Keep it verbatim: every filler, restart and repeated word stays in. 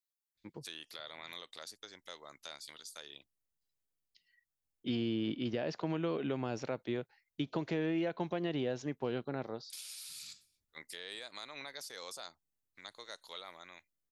tiempo. Sí, claro, mano, lo clásico siempre aguanta, siempre está ahí. Y, y ya es como lo, lo más rápido. ¿Y con qué bebida acompañarías mi pollo con arroz? ¿Con qué bebida? Mano, una gaseosa, una Coca-Cola, mano.